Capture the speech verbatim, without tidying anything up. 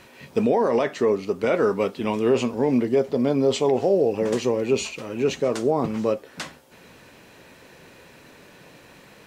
The more electrodes, the better, but you know there isn't room to get them in this little hole here, so I just I just got one. But